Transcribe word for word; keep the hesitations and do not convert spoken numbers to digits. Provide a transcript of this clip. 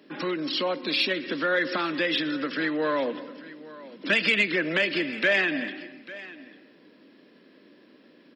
Putin sought to shake the very foundations of the free world, thinking he could make it bend.